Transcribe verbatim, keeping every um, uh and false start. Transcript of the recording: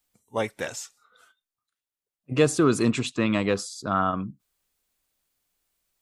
like this? I guess it was interesting. I guess um,